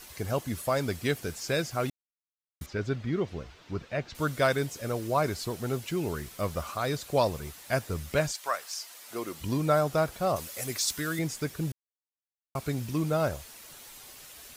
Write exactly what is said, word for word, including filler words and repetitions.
can help you find the gift that says how you says it beautifully, with expert guidance and a wide assortment of jewelry of the highest quality at the best price. Go to Blue Nile dot com and experience the convenience of shopping Blue Nile.